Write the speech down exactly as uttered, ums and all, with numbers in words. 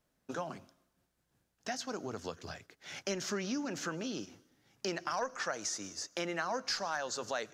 going. That's what it would have looked like. And for you and for me, in our crises and in our trials of life,